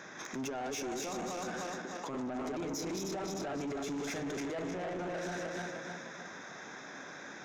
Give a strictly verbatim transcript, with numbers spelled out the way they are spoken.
Già sceso, con batteria inserita, Davide cinquecento fili a terra,